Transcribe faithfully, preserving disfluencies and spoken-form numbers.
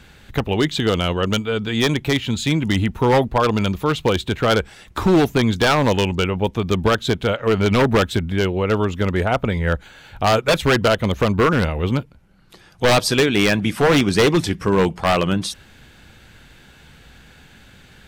a couple of weeks ago now, Redmond, uh, the indication seemed to be he prorogued Parliament in the first place to try to cool things down a little bit about the, the Brexit uh, or the no Brexit deal, whatever is going to be happening here. Uh, that's right back on the front burner now, isn't it? Well, absolutely. And before he was able to prorogue Parliament,